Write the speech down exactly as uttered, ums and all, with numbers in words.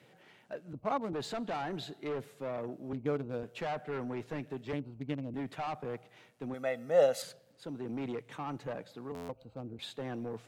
Uh, the problem is sometimes if uh, we go to the chapter and we think that James is beginning a new topic, then we may miss some of the immediate context that really helps us understand more